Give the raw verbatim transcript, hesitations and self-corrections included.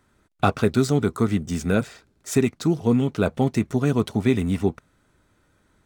Après deux ans de covid dix-neuf, Selectour remonte la pente et pourrait retrouver les niveaux